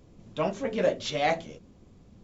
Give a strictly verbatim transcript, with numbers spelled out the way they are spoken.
Don't forget a jacket.